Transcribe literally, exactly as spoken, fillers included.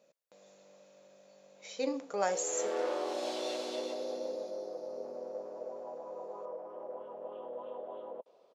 фильм классик